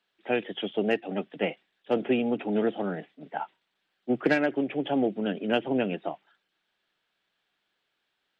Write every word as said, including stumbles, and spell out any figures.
이탈 제철소 내 병력들의 전투 임무 종료를 선언했습니다. 우크라이나 군 총참모부는 이날 성명에서